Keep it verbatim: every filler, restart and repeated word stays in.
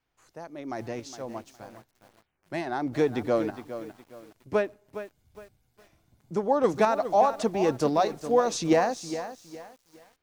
That made my day so much better. Man, I'm good to go now. But the Word of God ought to be a delight for us, yes.